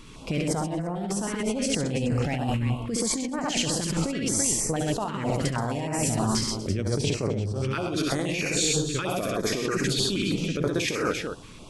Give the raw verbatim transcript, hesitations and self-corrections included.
Kids on the wrong side of history in Ukraine was too much for some priests like Father Vitaly Axent. I was anxious. I thought the church would speak, but the church